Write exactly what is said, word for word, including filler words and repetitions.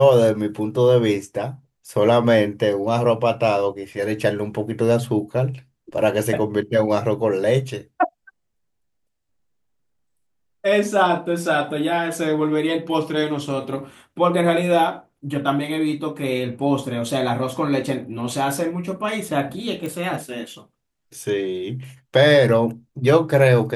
No, desde mi punto de vista, solamente un arroz patado quisiera echarle un poquito de azúcar para que se convierta en un arroz con leche. Exacto, exacto, ya se volvería el postre de nosotros, porque en realidad yo también he visto que el postre, o sea, el arroz con leche no se hace en muchos países, aquí es que se hace eso. Sí, pero yo creo que